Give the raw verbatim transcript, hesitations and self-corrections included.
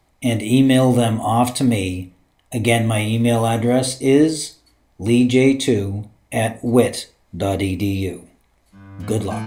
and email them off to me. Again, my email address is lee j two at wit dot e d u. Good luck.